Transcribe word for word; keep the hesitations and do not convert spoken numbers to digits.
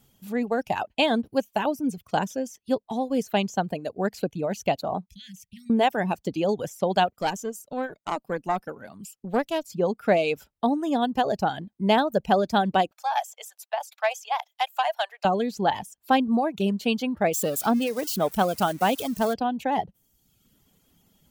every workout. And with thousands of classes, you'll always find something that works with your schedule. Plus, you'll never have to deal with sold-out classes or awkward locker rooms. Workouts you'll crave, only on Peloton. Now the Peloton Bike Plus is its best price yet at five hundred dollars less. Find more game-changing prices on the original Peloton Bike and Peloton Tread.